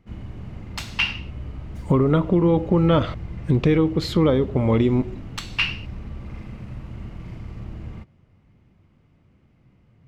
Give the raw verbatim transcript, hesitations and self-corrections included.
Olunaku lwokuna ntera okusulayo ku mulimu.